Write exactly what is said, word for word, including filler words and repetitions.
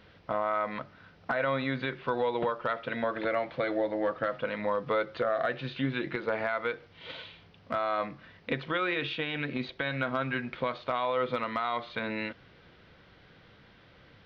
Um, I don't use it for World of Warcraft anymore because I don't play World of Warcraft anymore, but uh, I just use it because I have it. Um, it's really a shame that you spend a hundred plus dollars on a mouse and